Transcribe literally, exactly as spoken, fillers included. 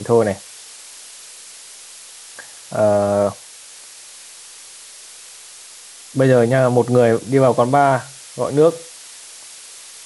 thua này. À, bây giờ nha, một người đi vào quán bar gọi nước